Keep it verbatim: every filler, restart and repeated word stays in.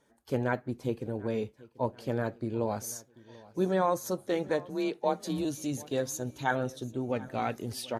cannot be taken away or cannot be lost. We may also think that we ought to use these gifts and talents to do what God instructs